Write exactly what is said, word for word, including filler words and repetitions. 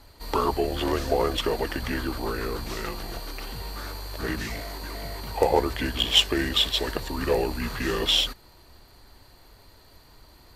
bare bones, I think mine's got like a gig of RAM and maybe one hundred gigs of space. It's like a three dollar V P S.